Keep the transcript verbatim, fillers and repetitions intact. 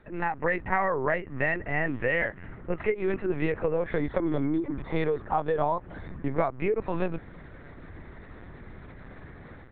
and that brake power right then and there. Let's get you into the vehicle though, show you some of the meat and potatoes of it all. You've got beautiful visibility.